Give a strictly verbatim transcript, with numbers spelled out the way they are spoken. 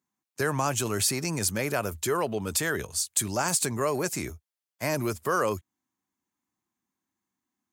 Their modular seating is made out of durable materials to last and grow with you. And with Burrow,